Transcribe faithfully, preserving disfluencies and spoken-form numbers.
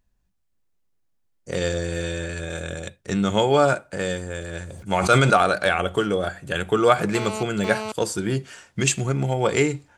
آه ان هو آه معتمد على على كل واحد، يعني كل واحد ليه مفهوم النجاح الخاص بيه. مش مهم هو ايه،